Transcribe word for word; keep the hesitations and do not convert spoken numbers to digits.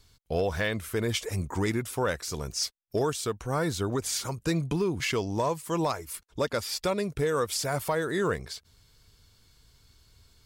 All hand-finished and graded for excellence. Or surprise her with something blue she'll love for life, like a stunning pair of sapphire earrings.